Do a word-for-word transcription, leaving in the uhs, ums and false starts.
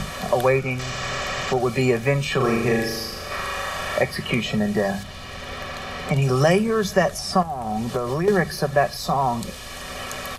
awaiting what would be eventually his execution and death. And he layers that song, the lyrics of that song,